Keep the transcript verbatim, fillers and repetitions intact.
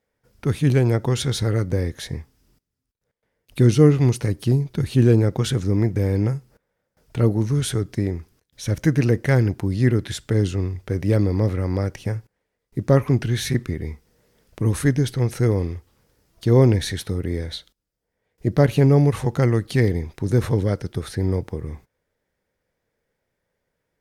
το χίλια εννιακόσια σαράντα έξι και ο Ζορζ Μουστακί το χίλια εννιακόσια εβδομήντα ένα τραγουδούσε ότι σε αυτή τη λεκάνη που γύρω της παίζουν παιδιά με μαύρα μάτια υπάρχουν τρεις ήπειροι, προφήτες των θεών και όνες ιστορίας. Υπάρχει ένα όμορφο καλοκαίρι που δεν φοβάται το φθινόπωρο.